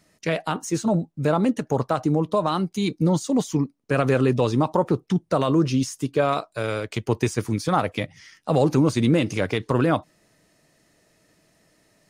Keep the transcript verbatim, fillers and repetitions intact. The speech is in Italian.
Cioè ah, si sono veramente portati molto avanti, non solo sul, per avere le dosi, ma proprio tutta la logistica eh, che potesse funzionare, che a volte uno si dimentica che il problema